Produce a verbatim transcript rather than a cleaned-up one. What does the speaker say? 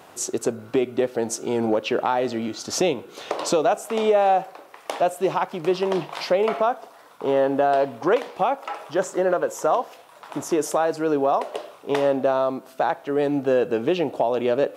It's, it's a big difference in what your eyes are used to seeing. So that's the, uh, that's the Hockey Vision training puck, and uh, great puck just in and of itself. You can see it slides really well, and um, factor in the, the vision quality of it.